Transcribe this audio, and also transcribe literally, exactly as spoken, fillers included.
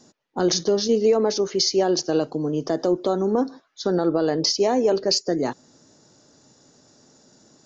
Els dos idiomes oficials de la comunitat autònoma són el valencià i el castellà.